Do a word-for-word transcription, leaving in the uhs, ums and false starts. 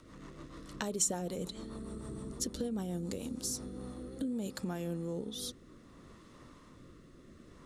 I decided to play my own games and make my own rules.